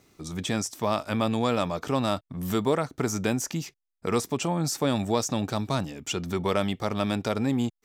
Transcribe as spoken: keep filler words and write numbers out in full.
zwycięstwa Emmanuela Macrona w wyborach prezydenckich rozpocząłem swoją własną kampanię przed wyborami parlamentarnymi